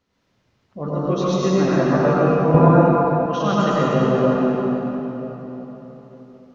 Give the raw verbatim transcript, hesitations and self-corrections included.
Orduko sistema eta mapainguruan oso antzeko da.